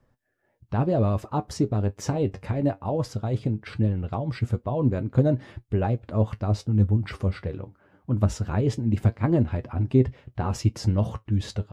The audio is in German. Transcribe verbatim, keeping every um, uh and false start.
Da wir aber auf absehbare Zeit keine ausreichend schnellen Raumschiffe bauen werden können, bleibt auch das nur eine Wunschvorstellung. Und was Reisen in die Vergangenheit angeht, da sieht's noch düsterer